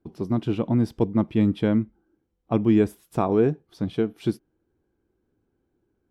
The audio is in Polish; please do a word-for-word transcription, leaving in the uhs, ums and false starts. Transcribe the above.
To znaczy, że on jest pod napięciem albo jest cały, w sensie wszystko.